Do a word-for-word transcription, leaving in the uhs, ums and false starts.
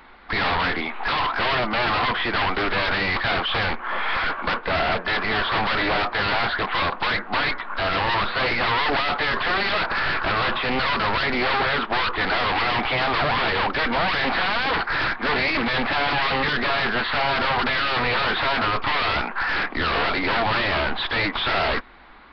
Be already. Oh, God, man, I hope she don't do that anytime soon. But uh, I did hear somebody out there asking for a break break, and I want to say hello out there to you and let you know the radio is working out around Canton, Ohio. Good morning time. Good evening time on your guys' side over there on the other side of the pond. Your radio man, stateside.